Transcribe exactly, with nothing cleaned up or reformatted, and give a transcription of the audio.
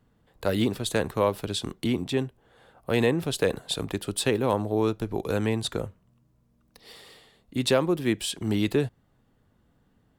der i en forstand kan opfattes som Indien, og i en anden forstand som det totale område beboet af mennesker. I Jambudvips midte